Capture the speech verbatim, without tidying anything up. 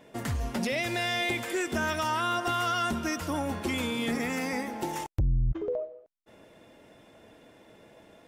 जे मैं एक दगावत तू की है